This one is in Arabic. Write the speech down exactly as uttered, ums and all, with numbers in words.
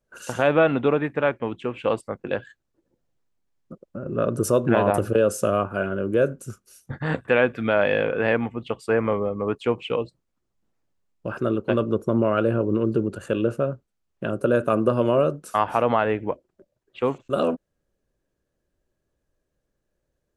تخيل بقى ان دورة دي طلعت ما بتشوفش اصلا في الاخر. لا دي صدمة طلعت عم عاطفية الصراحة يعني بجد. طلعت ما هي المفروض شخصية ما, ما بتشوفش اصلا. واحنا اللي كنا بنتنمر عليها وبنقول دي متخلفة، يعني طلعت عندها مرض. اه حرام عليك بقى. شوف. لا